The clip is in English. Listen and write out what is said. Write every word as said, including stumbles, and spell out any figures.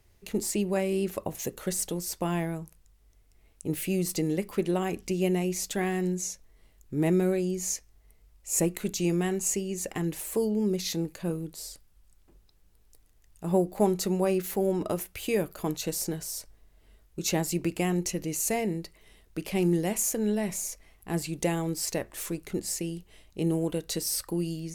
frequency wave of the crystal spiral, infused in liquid light D N A strands, memories, sacred geomancies, and full mission codes. A whole quantum waveform of pure consciousness, which as you began to descend, became less and less as you downstepped frequency in order to squeeze